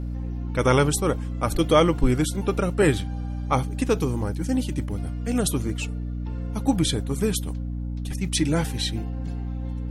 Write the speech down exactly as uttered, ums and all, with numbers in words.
Κατάλαβες τώρα? Αυτό το άλλο που είδες είναι το τραπέζι. Α, κοίτα το δωμάτιο, δεν είχε τίποτα. Έλα να στο δείξω. Ακούμπησε το, δες το. Και αυτή η ψηλάφιση